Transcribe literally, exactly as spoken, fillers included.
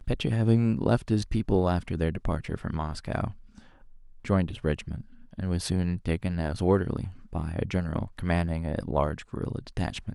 Petya, having left his people after their departure from Moscow, joined his regiment, and was soon taken as orderly by a general commanding a large guerrilla detachment.